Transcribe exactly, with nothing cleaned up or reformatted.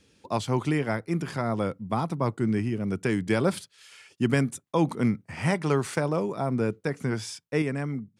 Als hoogleraar integrale waterbouwkunde hier aan de T U Delft. Je bent ook een Hagler Fellow aan de Texas A en M